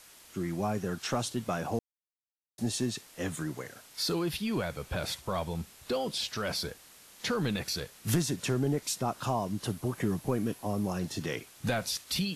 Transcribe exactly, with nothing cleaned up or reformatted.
Why they're trusted by whole businesses everywhere. So if you have a pest problem, don't stress it. Terminix it. Visit Terminix dot com to book your appointment online today. That's T